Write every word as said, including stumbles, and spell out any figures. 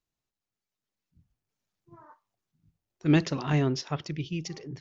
The metal ions have to be heated in